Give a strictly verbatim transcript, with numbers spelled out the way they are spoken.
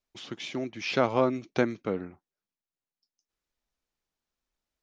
Construction du Sharon Temple.